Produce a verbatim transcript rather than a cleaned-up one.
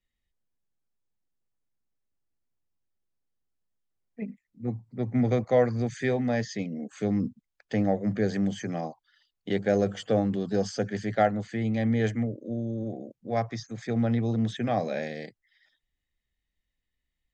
Sim. Do, do que me recordo do filme é assim, o filme tem algum peso emocional e aquela questão do, dele se sacrificar no fim é mesmo o, o ápice do filme a nível emocional. É,